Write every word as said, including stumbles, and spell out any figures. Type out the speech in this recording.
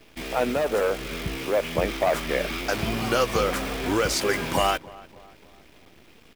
Another wrestling podcast. Another wrestling pod.